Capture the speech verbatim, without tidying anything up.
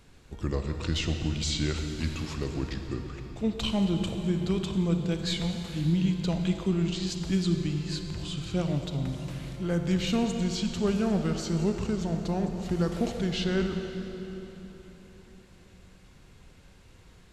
Pour que la répression policière étouffe la voix du peuple. Contraints de trouver d'autres modes d'action, les militants écologistes désobéissent pour se faire entendre. La défiance des citoyens envers ses représentants fait la courte échelle